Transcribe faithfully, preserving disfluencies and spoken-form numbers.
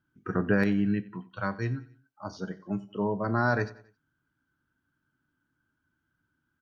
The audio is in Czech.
prodejny potravin a zrekonstruovaná restaurace.